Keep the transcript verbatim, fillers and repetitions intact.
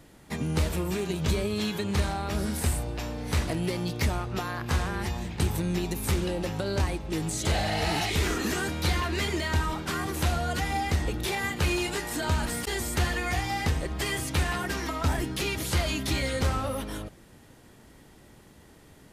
Never really gave enough, and then you caught my eye, giving me the feeling of a lightning strike. Look at me now, I'm falling, can't even talk, still stuttering. This crowd of mine keeps shaking. Oh.